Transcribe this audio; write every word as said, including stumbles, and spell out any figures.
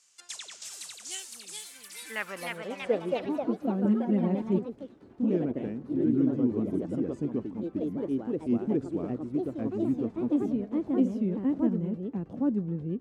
La volaille tous les matins, du lundi au vendredi à cinq heures trente et tous les soirs à dix-huit heures trente et sur Internet à w w w